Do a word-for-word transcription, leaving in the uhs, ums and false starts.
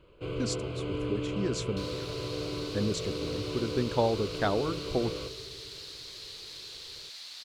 pistols with which he is familiar, and Mister Blake would have been called a coward, pull